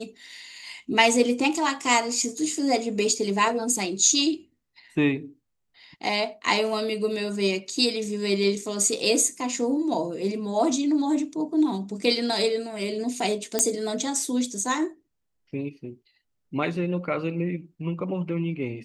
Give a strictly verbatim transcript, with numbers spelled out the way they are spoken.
Mas ele tem aquela cara de se tu fizer de besta, ele vai avançar em ti. Sei. É, aí um amigo meu veio aqui, ele viu ele, ele falou assim, esse cachorro morde, ele morde e não morde pouco não, porque ele não, ele não, ele não faz, tipo assim, ele não te assusta, sabe? Sim, sim. Mas aí, no caso, ele nunca mordeu ninguém.